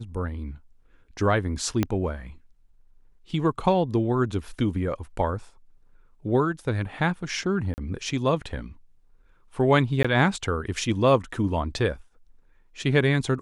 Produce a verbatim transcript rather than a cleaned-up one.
his brain, driving sleep away. He recalled the words of Thuvia of Barth, words that had half assured him that she loved him. For when he had asked her if she loved Culann Tith, she had answered